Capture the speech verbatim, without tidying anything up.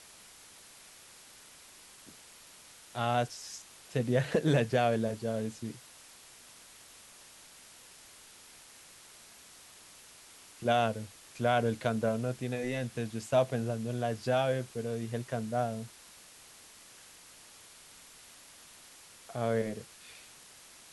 Ah, s- sería la llave, la llave, sí. Claro, claro, el candado no tiene dientes. Yo estaba pensando en la llave, pero dije el candado. A ver,